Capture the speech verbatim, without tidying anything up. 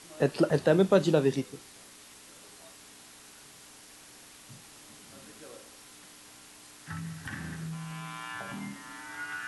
Elle te- elle t'a même pas dit la vérité.